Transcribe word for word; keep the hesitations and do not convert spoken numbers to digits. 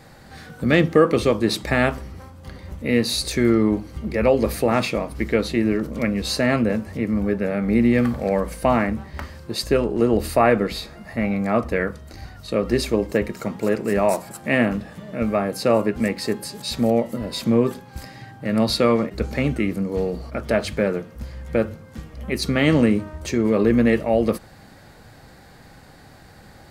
The main purpose of this pad is to get all the flash off, because either when you sand it, even with a medium or fine, there's still little fibers hanging out there. So this will take it completely off, and by itself it makes it small, uh, smooth, and also the paint even will attach better. But it's mainly to eliminate all the